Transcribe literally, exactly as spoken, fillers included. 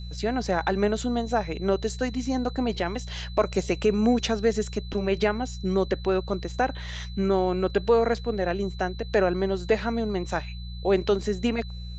O sea, al menos un mensaje. No te estoy diciendo que me llames porque sé que muchas veces que tú me llamas no te puedo contestar, no, no te puedo responder al instante, pero al menos déjame un mensaje. O entonces dime